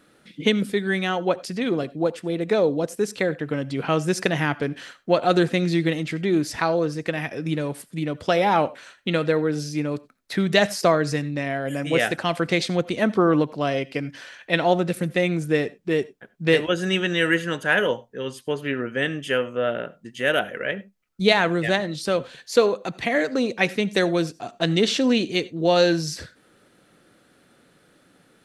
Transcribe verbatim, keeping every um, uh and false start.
him figuring out what to do, like which way to go. What's this character going to do? How's this going to happen? What other things are you going to introduce? How is it going to, you know, you know, play out? You know, there was, you know, two Death Stars in there, and then what's yeah. the confrontation with the Emperor look like, and and all the different things that that that. It wasn't even the original title. It was supposed to be Revenge of uh, the Jedi, right? Yeah, Revenge. Yeah. So so apparently, I think there was uh, initially it was.